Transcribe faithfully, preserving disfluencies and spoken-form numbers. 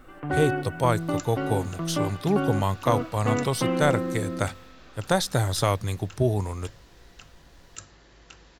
heittopaikka kokoomuksella, mutta ulkomaankauppaan on tosi tärkeää. Ja tästähän sä oot niinku puhunut nyt